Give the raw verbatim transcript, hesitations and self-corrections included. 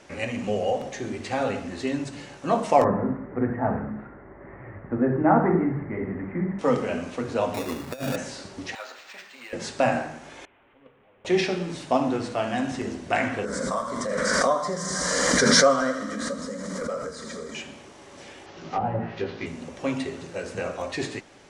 anymore to Italian museums, not foreigners, but Italians. So there's now been instigated a huge program, for example, in Venice, which has a fifty-year span. Politicians, funders, financiers, bankers, architects, artists, to try and do something about their situation. I've just been appointed as their artistic